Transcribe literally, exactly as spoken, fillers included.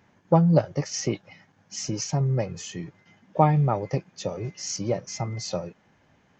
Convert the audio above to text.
溫良的舌，是生命樹，乖謬的嘴，使人心碎